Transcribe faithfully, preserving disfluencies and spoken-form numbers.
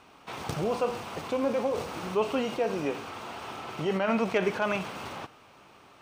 वो सब एक्चुअल में देखो दोस्तों, ये क्या चीज़ है, ये मैंने तो क्या लिखा नहीं,